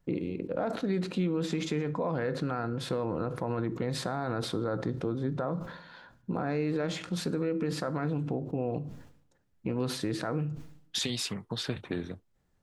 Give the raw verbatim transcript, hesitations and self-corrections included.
E eu acredito que você esteja correto na, no seu, na forma de pensar, nas suas atitudes e tal, mas acho que você deveria pensar mais um pouco em você, sabe? Sim, sim, com certeza.